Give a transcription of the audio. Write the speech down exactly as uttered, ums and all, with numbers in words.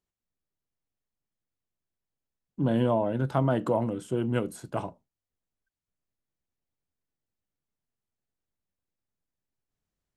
没有欸，因为他卖光了，所以没有吃到。